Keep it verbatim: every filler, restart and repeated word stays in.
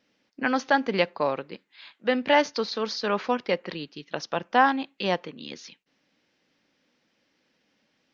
Nonostante gli accordi, ben presto sorsero forti attriti tra Spartani e Ateniesi.